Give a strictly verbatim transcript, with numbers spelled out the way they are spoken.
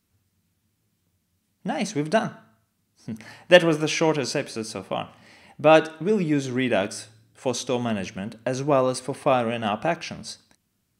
Nice, we've done. That was the shortest episode so far. But we'll use Redux for store management as well as for firing up actions.